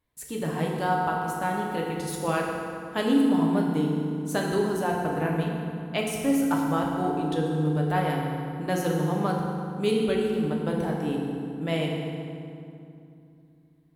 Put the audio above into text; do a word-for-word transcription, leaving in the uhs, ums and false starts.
اس کی دہائی کا پاکستانی کرکٹ اسکواڈ حنیف محمد نے سن دو ہزار پندرہ میں ایکسپریس اخبار کو انٹرویو میں بتایا، نذر محمد میری بڑی ہمت بندھا تھے، میں